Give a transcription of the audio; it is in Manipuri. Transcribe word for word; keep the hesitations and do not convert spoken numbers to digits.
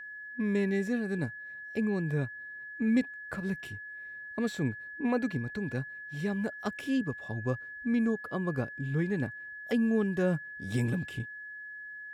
ꯃꯦꯅꯦꯖꯔ ꯑꯗꯨꯅ ꯑꯩꯉꯣꯟꯗ ꯃꯤꯠ ꯈꯞꯂꯛꯈꯤ ꯑꯃꯁꯨꯡ ꯃꯗꯨꯒꯤ ꯃꯇꯨꯡꯗ ꯌꯥꯝꯅ ꯑꯀꯤꯕ ꯐꯥꯎꯕ ꯃꯤꯅꯣꯛ ꯑꯃꯒ ꯂꯣꯏꯅꯅ ꯑꯩꯉꯣꯟꯗ ꯌꯦꯡꯂꯝꯈꯤ꯫